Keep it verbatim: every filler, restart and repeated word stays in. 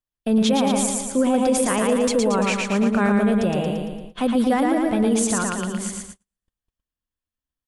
And Jess, who had decided to wash one garment a day, had begun with many stockings.